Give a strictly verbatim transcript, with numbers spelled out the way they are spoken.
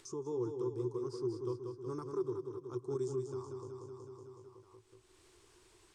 Il suo volto, ben conosciuto, non ha prodotto alcun risultato.